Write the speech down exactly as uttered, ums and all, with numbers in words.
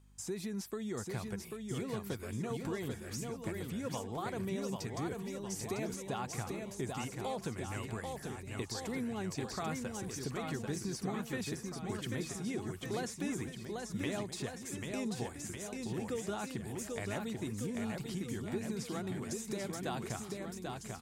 Decisions for your Decisions company. For your you look company. for the no-brainers. No and if you have a lot of mailing to do, Stamps dot com is the ultimate no-brainer. It streamlines your processes to make your business more efficient, which makes you less busy. Mail checks, invoices, legal documents, and everything you need to keep your business running with Stamps dot com.